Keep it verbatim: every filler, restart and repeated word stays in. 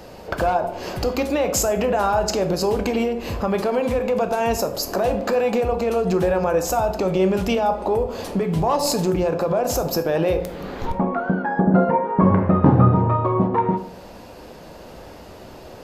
यार तो कितने एक्साइटेड हैं आज के एपिसोड के लिए, हमें कमेंट करके बताएं। सब्सक्राइब करें खेलो खेलो, जुड़े रहें हमारे साथ क्योंकि ये मिलती है आपको बिग बॉस से जुड़ी हर खबर सबसे पहले।